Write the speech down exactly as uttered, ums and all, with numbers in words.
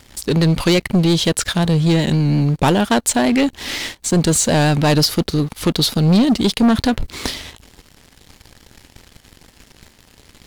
In den Projekten, die ich jetzt gerade hier in Ballerat zeige, sind es äh, beides Foto, Fotos von mir, die ich gemacht habe.